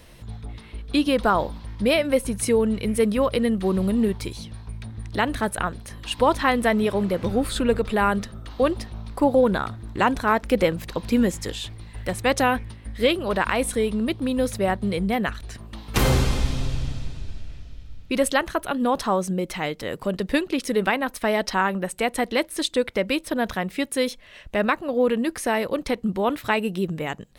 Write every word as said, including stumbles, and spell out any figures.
I G Bau. Mehr Investitionen in SeniorInnenwohnungen nötig. Landratsamt. Sporthallensanierung der Berufsschule geplant. Und Corona. Landrat gedämpft optimistisch. Das Wetter. Regen oder Eisregen mit Minuswerten in der Nacht. Wie das Landratsamt Nordhausen mitteilte, konnte pünktlich zu den Weihnachtsfeiertagen das derzeit letzte Stück der B zweihundertdreiundvierzig bei Mackenrode, Nüxey und Tettenborn freigegeben werden.